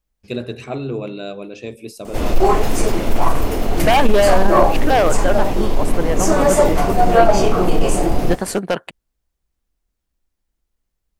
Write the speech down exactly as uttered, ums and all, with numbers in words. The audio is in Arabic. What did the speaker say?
كده تتحل ولا ولا شايف لسه بدري؟ لا، هي مشكلة قدامها حلول أصلا. يعني هم بدأوا كل ما يجيبوا داتا سنتر